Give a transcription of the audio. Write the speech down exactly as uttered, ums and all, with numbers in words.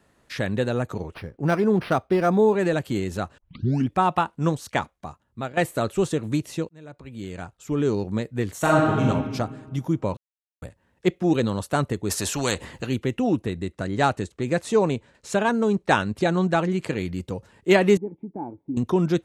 Scende dalla croce. Una rinuncia per amore della Chiesa. Il Papa non scappa, ma resta al suo servizio nella preghiera sulle orme del Santo di Norcia di cui porta il nome. Eppure, nonostante queste sue ripetute e dettagliate spiegazioni, saranno in tanti a non dargli credito e ad esercitarsi in congetture